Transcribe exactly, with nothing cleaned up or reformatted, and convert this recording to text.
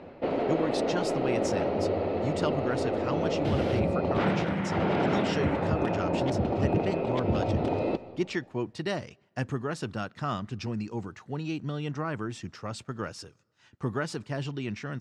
It works just the way it sounds. You tell Progressive how much you want to pay for car insurance, and they'll show you coverage options that fit your budget. Get your quote today at Progressive dot com to join the over twenty-eight million drivers who trust Progressive. Progressive Casualty Insurance